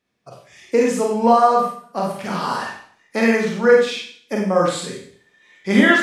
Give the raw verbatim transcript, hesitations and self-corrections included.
It is the love of God, and it is rich in mercy. And here's